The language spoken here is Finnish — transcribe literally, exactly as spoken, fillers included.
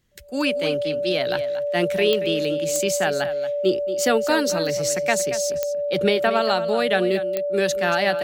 Kuitenkin vielä tämän Green Dealinkin sisällä, niin se on kansallisissa käsissä. Että me ei tavallaan voida nyt myöskään ajatella,